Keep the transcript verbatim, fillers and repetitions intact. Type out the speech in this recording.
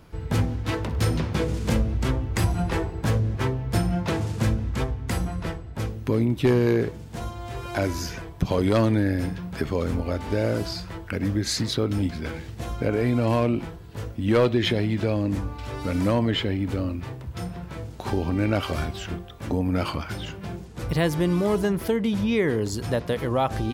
با اینکه از پایان دفاع مقدس قریب سی سال میگذره، در این حال یاد شهیدان و نام شهیدان کهنه نخواهد شد، گم نخواهد شد. It has been more than thirty years that the Iraqi